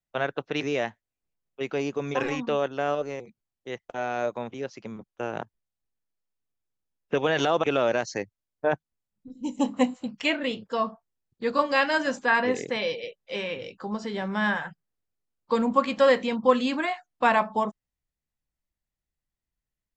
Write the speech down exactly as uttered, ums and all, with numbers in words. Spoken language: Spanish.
con harto frío día. Estoy ahí con mi Ah, perrito al lado que, que está conmigo, así que me está, se pone al lado para que lo abrace. qué rico. Yo con ganas de estar, Eh, este, eh, ¿cómo se llama? Con un poquito de tiempo libre para por